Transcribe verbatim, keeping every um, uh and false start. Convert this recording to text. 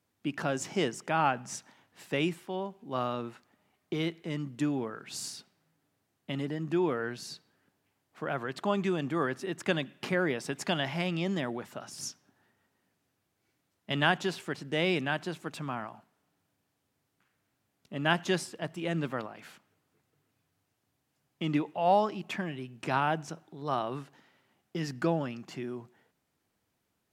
because his, God's, faithful love, it endures. And it endures forever. It's going to endure. It's, it's going to carry us. It's going to hang in there with us. And not just for today and not just for tomorrow. And not just at the end of our life. Into all eternity, God's love is going to